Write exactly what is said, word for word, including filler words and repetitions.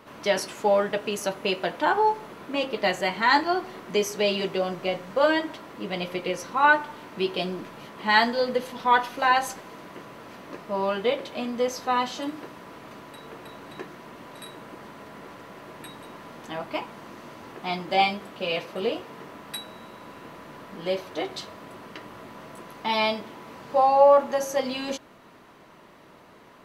Just fold a piece of paper towel, make it as a handle. This way you don't get burnt. Even if it is hot, we can handle the hot flask. Hold it in this fashion. Okay, and then carefully lift it and pour the solution.